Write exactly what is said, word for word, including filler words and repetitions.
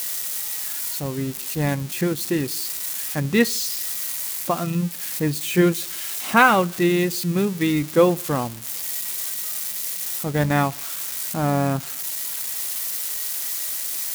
So we can choose this, and this button is choose how this movie go from. Okay, now uh,